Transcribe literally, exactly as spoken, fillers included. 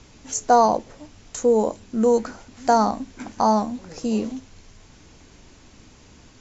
Stop to look down on him.